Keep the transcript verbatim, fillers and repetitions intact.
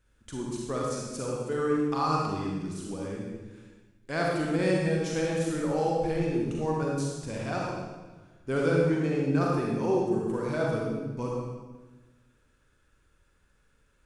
to express itself very oddly in this way. After man had transferred all pain and torments to hell, there then remained nothing over for heaven but